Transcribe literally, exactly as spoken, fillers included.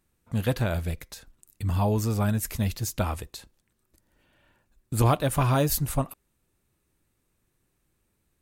Retter erweckt im Hause seines Knechtes David. So hat er verheißen, von